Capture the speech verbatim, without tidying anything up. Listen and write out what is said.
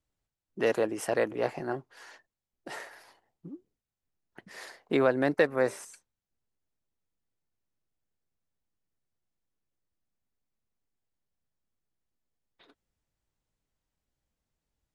de realizar el viaje, ¿no? Igualmente, pues,